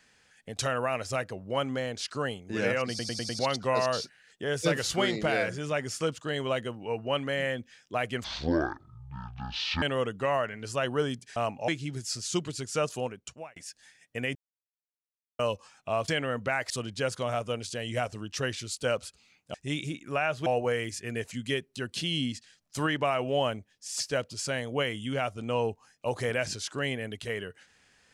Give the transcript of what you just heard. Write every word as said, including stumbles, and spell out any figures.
and turn around. It's like a one-man screen where yeah, they only one guard. Yeah, it's like a swing screen, pass. Yeah. It's like a slip screen with like a, a one-man like in front center of the guard. And it's like really, um, I think he was super successful on it twice. And they uh, center and back, so the Jets going to have to understand you have to retrace your steps. Uh, he, he last week always, and if you get your keys three by one, step the same way, you have to know, okay, that's a screen indicator.